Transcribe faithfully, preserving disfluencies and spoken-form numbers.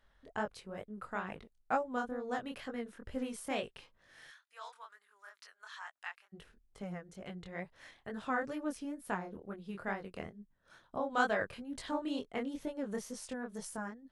up to it and cried, "Oh, mother, let me come in for pity's sake." The old woman who lived in the hut beckoned to him to enter, and hardly was he inside when he cried again, "Oh, mother, can you tell me anything of the sister of the sun?"